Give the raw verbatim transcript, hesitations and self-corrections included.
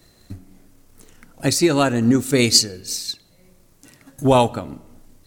I see a lot of new faces. Welcome.